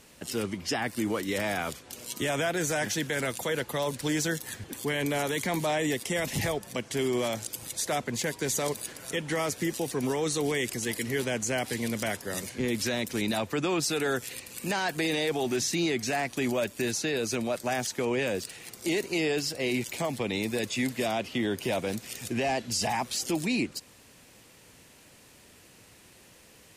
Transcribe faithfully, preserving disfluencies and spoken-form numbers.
Of exactly what you have. Yeah, that has actually been a, quite a crowd pleaser. When uh, they come by, you can't help but to uh, stop and check this out. It draws people from rows away because they can hear that zapping in the background. Exactly. Now, for those that are not being able to see exactly what this is and what Lasco is, it is a company that you've got here, Kevin, that zaps the weeds.